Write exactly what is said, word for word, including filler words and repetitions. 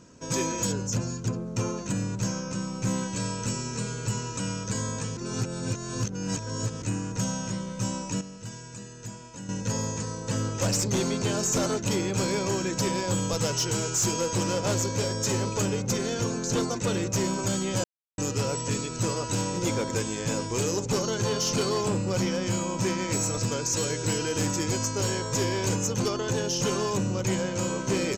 Cheers. Возьми меня за руки, мы улетим подальше отсюда, куда захотим. Полетим, к звездам полетим на небо, туда, где никто никогда не был. В городе шлюх, варья и убийц, расправь свои крылья, лети к стае птиц. В городе шлюх, варья и убийц.